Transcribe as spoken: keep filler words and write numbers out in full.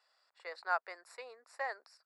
She has not been seen since.